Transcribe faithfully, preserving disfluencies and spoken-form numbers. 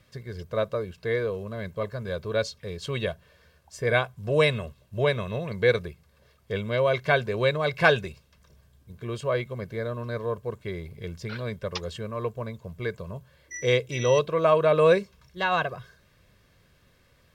que se trata de usted o una eventual candidatura eh, suya, será bueno, bueno, ¿no? En verde. El nuevo alcalde, bueno alcalde. Incluso ahí cometieron un error porque el signo de interrogación no lo ponen completo, ¿no? Eh, y lo otro, Laura, lo de... La barba.